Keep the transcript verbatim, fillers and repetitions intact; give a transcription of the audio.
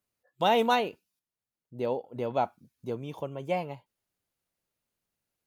ไม่ ๆ เดี๋ยว เดี๋ยวแบบ เดี๋ยวมีคนมาแย่งไง